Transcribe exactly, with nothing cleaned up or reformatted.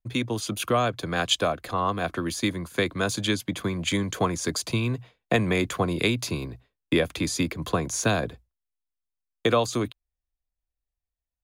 People subscribed to Match dot com after receiving fake messages between June twenty sixteen and May twenty eighteen, the F T C complaint said. It also